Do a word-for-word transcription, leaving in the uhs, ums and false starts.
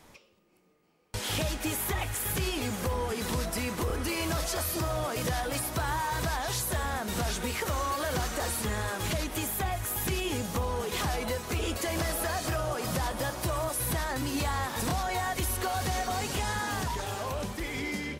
Hej ti seksi boj, budi, budi noćas moj, da li spavaš sam, baš bih volela da znam. Hej ti seksi boj, hajde pitaj me za broj, da da to sam ja, tvoja disko devojka. Kao ti,